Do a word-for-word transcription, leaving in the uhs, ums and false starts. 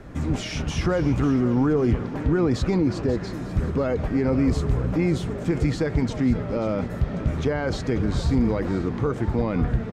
Shredding through the really, really skinny sticks, but you know, these these fifty-second Street uh, jazz stickers seem like they're the perfect one.